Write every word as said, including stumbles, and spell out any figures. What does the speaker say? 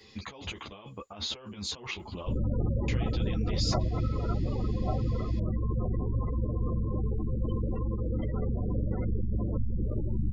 Culture Club, a Serbian social club, created in this